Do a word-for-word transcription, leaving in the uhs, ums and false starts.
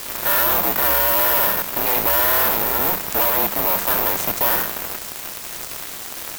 อ้าวพิธาไงบ้างวารีขนมฟังหน่อยสิจ๊ะ